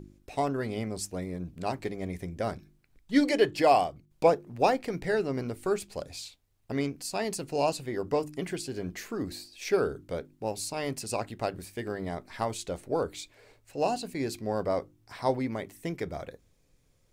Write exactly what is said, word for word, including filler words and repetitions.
pondering aimlessly and not getting anything done. You get a job, but why compare them in the first place? I mean, science and philosophy are both interested in truth, sure, but while science is occupied with figuring out how stuff works, philosophy is more about how we might think about it.